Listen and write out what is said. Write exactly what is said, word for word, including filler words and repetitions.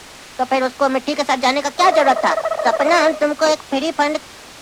तो फिर उसको मिट्टी के साथ जाने का क्या जरूरत था? सपना, हम तुमको एक फ्री फंड